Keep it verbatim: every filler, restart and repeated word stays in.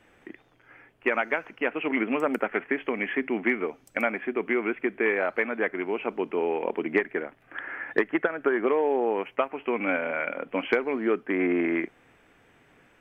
Και αναγκάστηκε αυτός ο πληθυσμός να μεταφερθεί στο νησί του Βίδο. Ένα νησί το οποίο βρίσκεται απέναντι ακριβώς από, το, από την Κέρκυρα. Εκεί ήταν το υγρό στάφος των, των Σέρβων, διότι